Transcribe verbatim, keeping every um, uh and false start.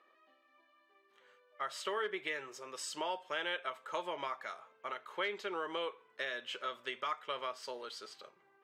Our story begins on the small planet of Kovomaka, on a quaint and remote edge of the Baklava solar system.